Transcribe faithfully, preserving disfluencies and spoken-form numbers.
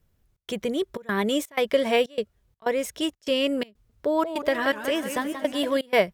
कितनी पुरानी साइकिल है ये और इसकी चेन में पूरी तरह से जंग लगी हुई है।